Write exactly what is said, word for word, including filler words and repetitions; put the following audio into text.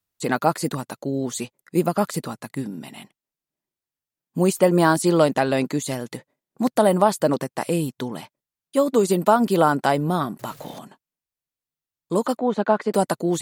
vuosina kaksituhattakuusi kaksituhattakymmenen. Muistelmia on silloin tällöin kyselty, mutta olen vastannut, että ei tule. Joutuisin vankilaan tai maanpakoon. Lokakuussa kaksituhattakuusi